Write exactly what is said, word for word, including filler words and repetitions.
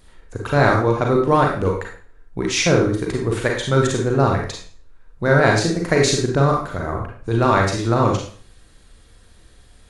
The cloud will have a bright look, which shows that it reflects most of the light, whereas in the case of the dark cloud, the light is larger.